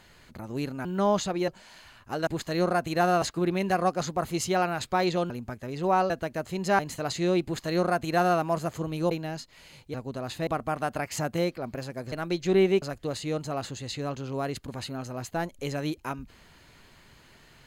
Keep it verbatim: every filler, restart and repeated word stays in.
reduir-ne. No s'havia... El de posterior retirada, descobriment de roca superficial en espais on l'impacte visual detectat fins a instal·lació i posterior retirada de morts de formigó i executar les feines per part de Traxatec, l'empresa que en àmbit jurídic, les actuacions de l'Associació dels Usuaris Professionals de l'Estany, és a dir, amb